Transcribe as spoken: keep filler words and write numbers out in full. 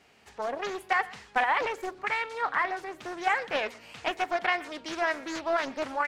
porristas para darle su premio a los estudiantes. Este fue transmitido en vivo en Good Morning